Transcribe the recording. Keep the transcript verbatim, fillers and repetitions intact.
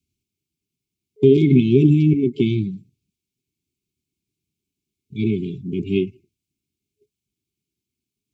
तो एक नॉवल है और वो क्या है? अरे वाह, बधाई।